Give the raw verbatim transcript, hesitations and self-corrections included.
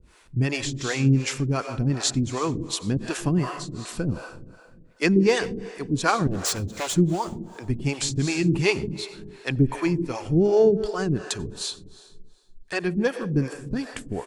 Many strange, forgotten dynasties rose, met defiance, and fell. In the end, it was our ancestors who won and became Simian kings and bequeathed the whole planet to us, and have never been thanked for